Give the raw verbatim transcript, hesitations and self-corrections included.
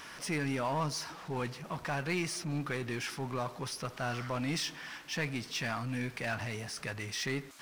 Célja az, hogy akár rész munkaidős foglalkoztatásban is segítse a nők elhelyezkedését,